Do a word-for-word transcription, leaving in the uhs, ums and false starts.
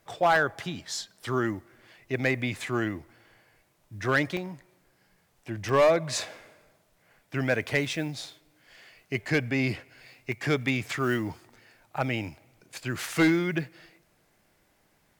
acquire peace through, it may be through drinking, through drugs, through medications. It could be, it could be through, I mean, through food.